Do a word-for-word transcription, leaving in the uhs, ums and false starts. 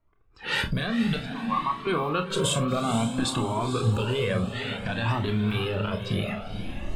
Men det stora materialet, som bland annat består av brev, ja, det hade mer att ge.